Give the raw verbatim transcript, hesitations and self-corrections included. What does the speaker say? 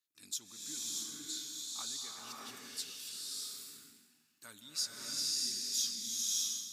Denn so gebührt es uns, alle Gerechtigkeit zu erfüllen. Da ließ er ihn zu.